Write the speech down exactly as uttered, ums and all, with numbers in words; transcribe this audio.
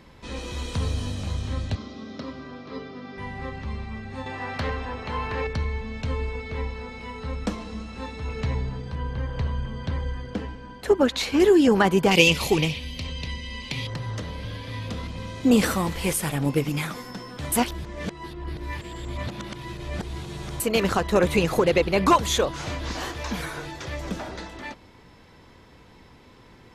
تو با چه روی اومدی در این خونه؟ میخوام پسرمو ببینم. زک نمیخواد تو رو تو این خونه ببینه. گم شو.